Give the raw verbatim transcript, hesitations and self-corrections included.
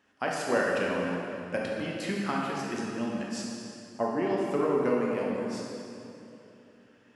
I swear, gentlemen, that to be too conscious is an illness, a real thoroughgoing illness.